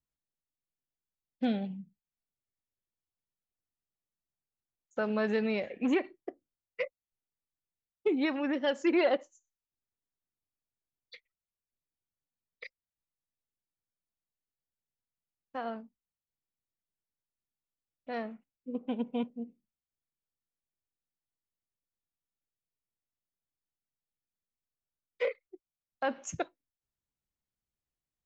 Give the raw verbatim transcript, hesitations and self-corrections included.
हम्म। समझ नहीं है ये। ये मुझे हंसी है। हाँ। हाँ। अच्छा।